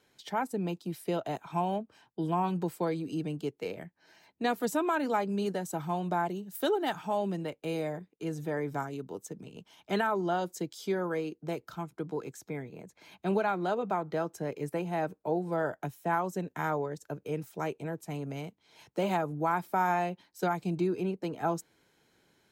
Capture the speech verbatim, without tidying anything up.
It tries to make you feel at home long before you even get there. Now, for somebody like me that's a homebody, feeling at home in the air is very valuable to me. And I love to curate that comfortable experience. And what I love about Delta is they have over a thousand hours of in-flight entertainment. They have Wi-Fi, so I can do anything else.